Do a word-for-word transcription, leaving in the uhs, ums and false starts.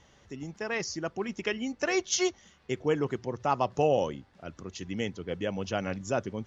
gli interessi, la politica, gli intrecci, e quello che portava poi al procedimento che abbiamo già analizzato e